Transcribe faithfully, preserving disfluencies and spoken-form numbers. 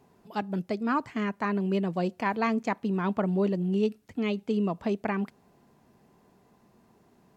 អត់បន្តិចមកថាតើនឹងមានអ្វីកើតឡើងចាប់ពីម៉ោងប្រាំមួយល្ងាចថ្ងៃទីម្ភៃប្រាំ